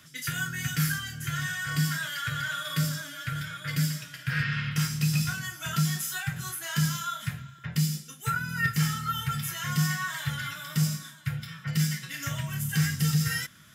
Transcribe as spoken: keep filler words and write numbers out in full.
You turn me upside down, running round in circles now. The words all over town. You know it's time to be.